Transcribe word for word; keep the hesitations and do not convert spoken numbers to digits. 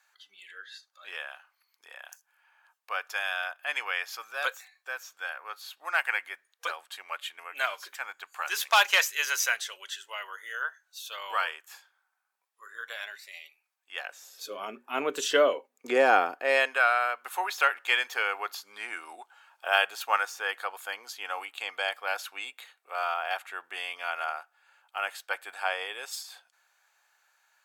commuters. But. Yeah, yeah. But uh, anyway, so that's but, that's that. Let's, we're not going to get but, delve too much into it. No, it's kind of depressing. This podcast is essential, which is why we're here. So right, we're here to entertain. Yes. So on on with the show. Yeah, and uh, before we start get into what's new, I just want to say a couple things. You know, we came back last week uh, after being on a unexpected hiatus.